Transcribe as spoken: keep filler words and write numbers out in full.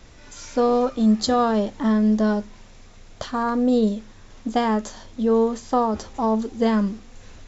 so enjoy and tell me that you thought of them.